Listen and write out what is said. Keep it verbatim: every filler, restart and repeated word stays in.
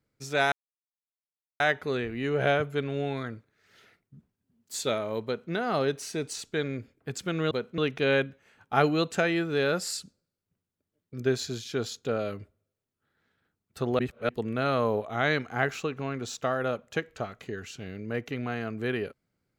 Exactly. You have been warned. So, but no, it's it's been it's been really, really good. I will tell you this. This is just uh, to let people know. I am actually going to start up TikTok here soon, making my own videos.